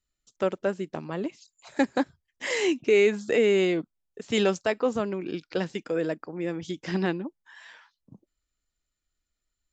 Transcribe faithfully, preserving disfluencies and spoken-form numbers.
tortas y tamales, que es, eh, si los tacos son un- el clásico de la comida mexicana, ¿no?